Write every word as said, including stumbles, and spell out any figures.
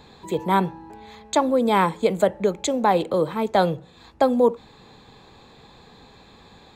Việt Nam. Trong ngôi nhà, hiện vật được trưng bày ở hai tầng. Tầng một